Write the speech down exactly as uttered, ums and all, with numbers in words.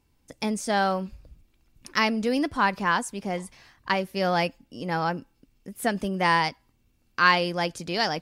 And so I'm doing the podcast because I feel like, you know, I'm it's something that I like to do. I like